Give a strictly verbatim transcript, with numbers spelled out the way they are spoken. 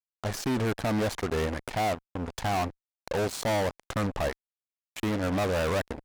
I seed her come yesterday in a cab from the town to Old Saul at the turnpike. She and her mother, I reckon.